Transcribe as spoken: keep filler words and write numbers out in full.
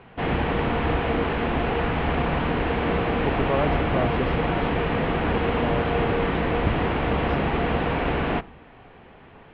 It divides the processing.